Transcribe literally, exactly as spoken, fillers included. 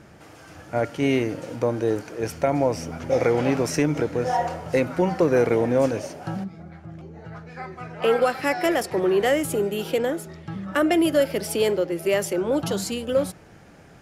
aquí donde estamos reunidos siempre, pues, en punto de reuniones. En Oaxaca, las comunidades indígenas han venido ejerciendo desde hace muchos siglos